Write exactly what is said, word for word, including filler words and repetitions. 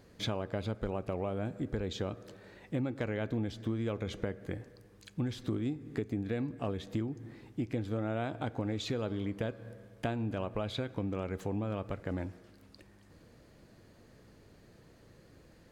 a la casa per la teulada i per això hem encarregat un estudi al respecte. Un estudi que tindrem a l'estiu i que ens donarà a conèixer l'habilitat tant de la plaça com de la reforma de l'aparcament.